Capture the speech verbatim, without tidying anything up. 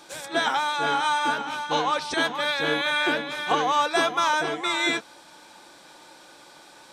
عاشق حال من می